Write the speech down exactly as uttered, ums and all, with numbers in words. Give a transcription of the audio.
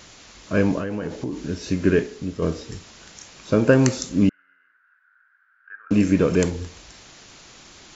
I I might put a cigarette because sometimes we cannot live without them.